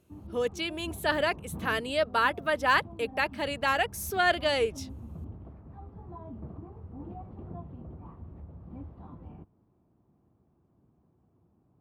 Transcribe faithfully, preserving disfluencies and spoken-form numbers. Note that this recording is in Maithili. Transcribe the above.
हो ची मिन्ह शहरक स्थानीय बाट बजार एकटा खरीदारक स्वर्ग अछि।